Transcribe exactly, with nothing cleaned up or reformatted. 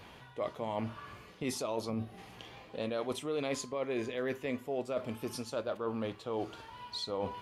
dot com. He sells them. And uh, what's really nice about it is everything folds up and fits inside that Rubbermaid tote. So